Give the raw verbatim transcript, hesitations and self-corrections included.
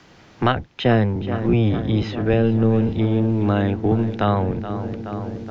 Makchang Gui is well known in my hometown